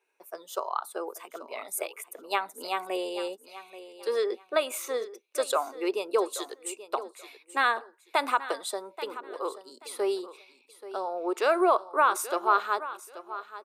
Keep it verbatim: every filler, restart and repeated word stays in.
分手啊，所以我才跟别人 sex， 怎么样怎么样嘞，就是类似这种有一点幼稚的举动。那但他本身并无恶意，所以呃，我觉得 Ross 的话，他